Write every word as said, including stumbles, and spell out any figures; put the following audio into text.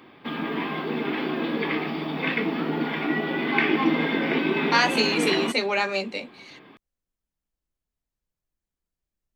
Ah, sí, sí, seguramente.